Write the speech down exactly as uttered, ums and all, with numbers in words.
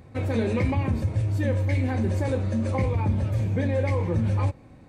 I tell her, no mom, she a freak, have to tell her, oh, I bend it over. I'm